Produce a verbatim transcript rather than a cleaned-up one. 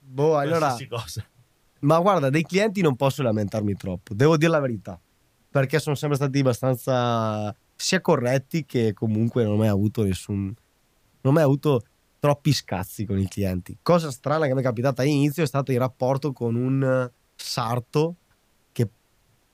Boh, allora, cosa. Ma guarda, dei clienti non posso lamentarmi troppo, devo dire la verità, perché sono sempre stati abbastanza sia corretti che comunque non ho mai avuto nessun non ho mai avuto troppi scazzi con i clienti. Cosa strana che mi è capitata all'inizio è stato il rapporto con un sarto che